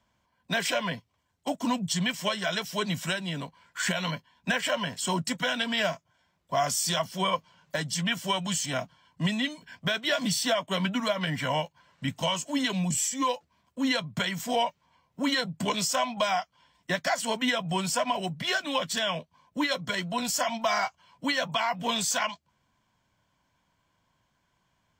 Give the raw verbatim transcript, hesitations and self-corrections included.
na hwe me okunu jimifo yalefo ni frani no hwe no me na hwe me so tipe ne me a kwa asiafo ajimifo abusua minim baby a mehia akwa meduru amenhwe ho because uye musuo uye baifo uye bonsamba ya kasi obi ye bonsama obi ani wo chen uye bai bonsamba uye ba bonsam